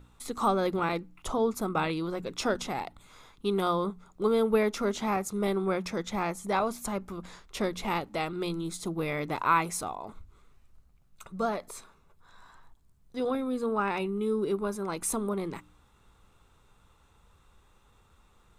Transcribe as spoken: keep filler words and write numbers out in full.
used to call it, like when I told somebody, it was like a church hat. You know, women wear church hats, men wear church hats. That was the type of church hat that men used to wear that I saw. But the only reason why I knew it wasn't like someone in the